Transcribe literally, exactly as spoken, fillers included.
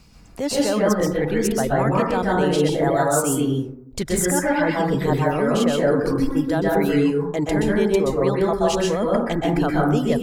This show has been produced by Market Domination L L C. To discover how you can have your own show completely done for you and turn it into a real published book and become the